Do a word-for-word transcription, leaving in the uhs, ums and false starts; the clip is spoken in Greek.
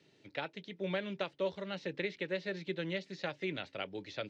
Οι κάτοικοι που μένουν ταυτόχρονα σε τρεις και τέσσερις γειτονιές της Αθήνας τραμπούκησαν